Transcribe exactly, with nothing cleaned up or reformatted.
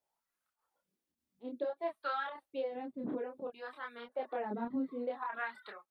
Entonces todas las piedras se fueron furiosamente para abajo sin dejar rastro.